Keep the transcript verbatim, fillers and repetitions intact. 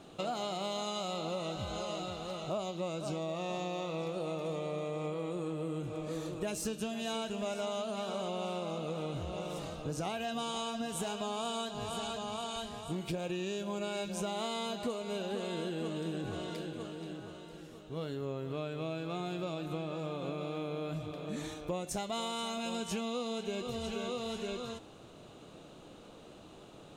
آقا جان دستتو میار بالا بذار امام زمان اون کریم اونو امضا کنه وای وای وای وای وای وای وای با تمام وجودت